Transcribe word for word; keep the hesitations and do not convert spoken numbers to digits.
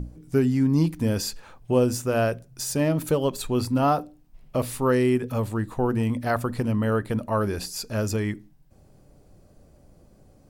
The uniqueness was that Sam Phillips was not afraid of recording African American artists as a